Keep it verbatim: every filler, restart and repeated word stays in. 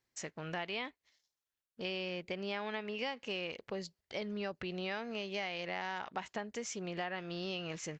secundaria, eh, tenía una amiga que, pues, en mi opinión, ella era bastante similar a mí en el sentido